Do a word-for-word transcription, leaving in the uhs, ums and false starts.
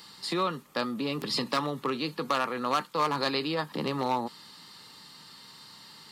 También presentamos un proyecto para renovar todas las galerías. Tenemos